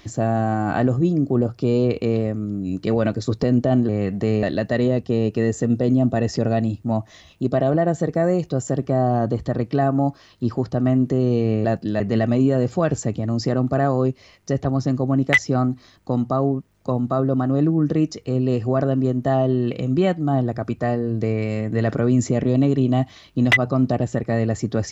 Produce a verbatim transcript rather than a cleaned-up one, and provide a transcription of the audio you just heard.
a, a los vínculos que, eh, que, bueno, que sustentan de, de la tarea que, que desempeñan para ese organismo. Y para hablar acerca de esto, acerca de este reclamo y justamente la, la, de la medida de fuerza que anunciaron para hoy, ya estamos en comunicación con Paul con Pablo Manuel Ulrich. Él es guarda ambiental en Viedma, en la capital de, de la provincia de Río Negrina, y nos va a contar acerca de la situación.